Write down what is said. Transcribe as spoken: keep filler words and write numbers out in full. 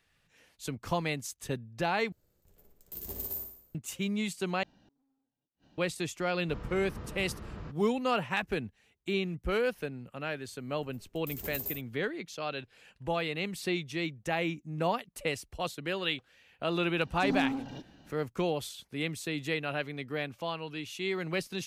some comments today. Continues to make West Australian. The Perth test will not happen in Perth, and I know there's some Melbourne Sporting fans getting very excited by an M C G day-night test possibility. A little bit of payback for, of course, the M C G not having the grand final this year, and Western Australia